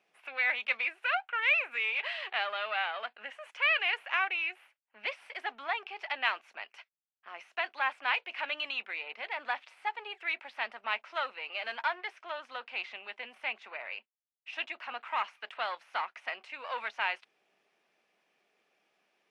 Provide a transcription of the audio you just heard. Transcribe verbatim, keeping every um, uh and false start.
Swear he can be so crazy. LOL. This is Tannis, outies. This is a blanket announcement. I spent last night becoming inebriated and left seventy-three percent of my clothing in an undisclosed location within Sanctuary. Should you come across the twelve socks and two oversized